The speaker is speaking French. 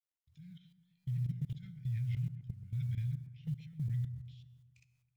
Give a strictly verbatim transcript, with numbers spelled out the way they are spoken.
Il est le fondateur et agent du label Champion Records.